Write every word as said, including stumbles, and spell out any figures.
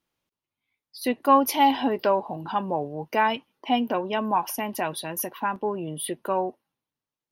雪糕車去到紅磡蕪湖街，聽到音樂聲就想食返杯軟雪糕